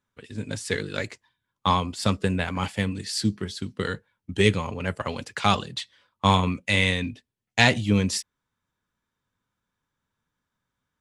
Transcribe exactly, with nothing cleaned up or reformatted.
but isn't necessarily like um, something that my family's super, super big on whenever I went to college. Um, and at U N C,